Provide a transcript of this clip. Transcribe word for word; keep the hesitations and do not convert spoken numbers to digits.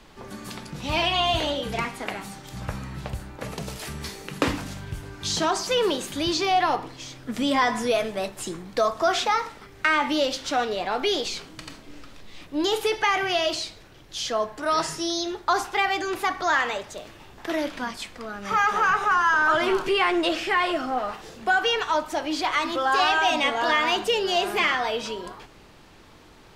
Hej, vráť sa, vráť sa. Čo si myslíš, že robíš? Vyhadzujem veci do koša. A vieš, čo nerobíš? Neseparuješ. Čo, prosím? Ospravedlň sa planéte. Prepač, planéta. Ha, ha, ha. Olympia, nechaj ho. Poviem otcovi, že ani Blá, tebe na planéte nezáleží.